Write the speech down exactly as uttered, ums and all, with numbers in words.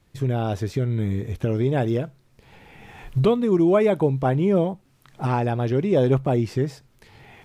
Es una sesión eh, extraordinaria, donde Uruguay acompañó a la mayoría de los países